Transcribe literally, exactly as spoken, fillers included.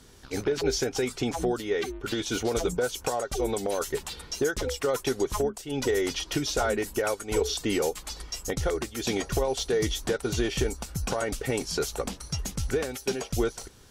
In business since eighteen forty-eight, produces one of the best products on the market. They're constructed with fourteen gauge, two-sided galvanneal steel and coated using a twelve stage deposition prime paint system, then finished with